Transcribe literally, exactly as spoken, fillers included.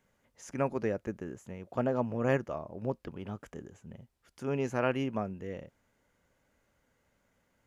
好きなことやっててですね、お金がもらえるとは思ってもいなくてですね、普通にサラリーマンで、